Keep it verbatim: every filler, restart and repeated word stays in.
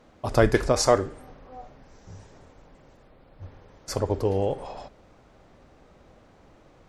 与えてくださる、そのことを